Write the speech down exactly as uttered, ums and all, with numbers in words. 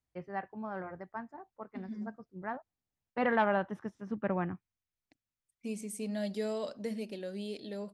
ese dar como dolor de panza porque no uh-huh. estás acostumbrado, pero la verdad es que está súper bueno. Sí, sí, sí, no, yo desde que lo vi, luego